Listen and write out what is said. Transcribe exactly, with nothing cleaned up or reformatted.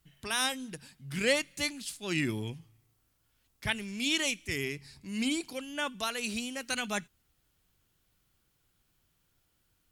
planned great things for you. కానీ మీరైతే మీకున్న బలహీనతను బట్టి